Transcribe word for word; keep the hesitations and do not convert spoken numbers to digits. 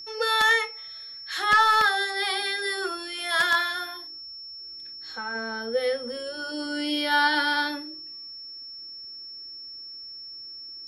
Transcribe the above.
my hallelujah, hallelujah.